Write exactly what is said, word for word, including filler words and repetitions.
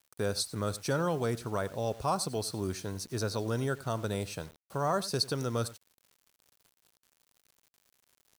this, the most general way to write all possible solutions is as a linear combination. For our system, the most